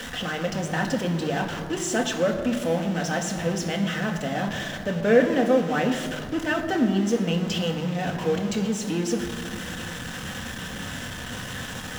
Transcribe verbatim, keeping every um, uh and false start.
climate as that of India, with such work before him as I suppose men have there, the burden of a wife, without the means of maintaining her according to his views of